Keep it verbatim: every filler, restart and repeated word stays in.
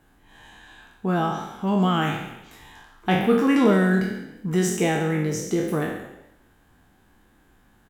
Well, oh my. I quickly learned this gathering is different.